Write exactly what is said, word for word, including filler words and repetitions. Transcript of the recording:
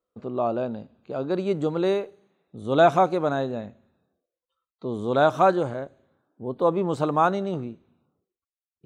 رحمۃ اللہ علیہ نے کہ اگر یہ جملے زلیخا کے بنائے جائیں تو زلیخا جو ہے وہ تو ابھی مسلمان ہی نہیں ہوئی،